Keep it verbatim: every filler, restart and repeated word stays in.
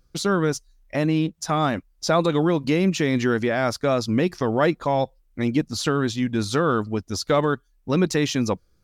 service anytime. Sounds like a real game changer if you ask us. Make the right call and get the service you deserve with Discover. Limitations apply.